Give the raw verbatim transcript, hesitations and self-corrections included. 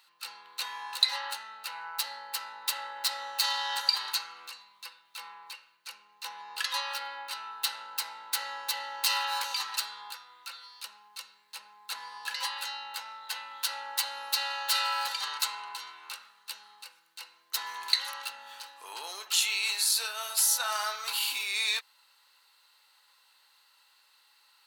Jesus, I'm here.